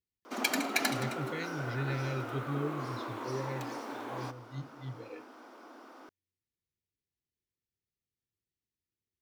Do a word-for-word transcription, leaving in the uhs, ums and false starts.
Il accompagne le général de Gaulle dans son voyage en Normandie libérée.